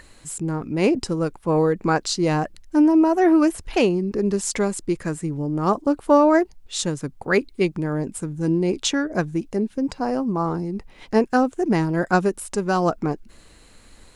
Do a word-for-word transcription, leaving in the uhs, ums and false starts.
is not made to look forward much yet, and the mother who is pained and distressed because he will not look forward shows a great ignorance of the nature of the infantile mind and of the manner of its development.